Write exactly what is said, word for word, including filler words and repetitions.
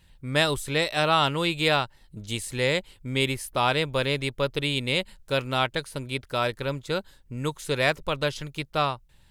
में उसलै हैरान होई गेआ जिसलै मेरी सतारें ब'रें दी भतरीऽ ने कर्नाटक संगीत कार्यक्रम च नुक्स-रैह्‌त प्रदर्शन कीता।